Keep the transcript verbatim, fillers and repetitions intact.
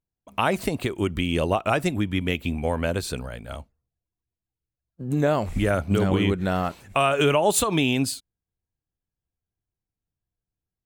I think it would be a lot. I think we'd be making more medicine right now. No. Yeah, no, no we, we would not. Uh, it also means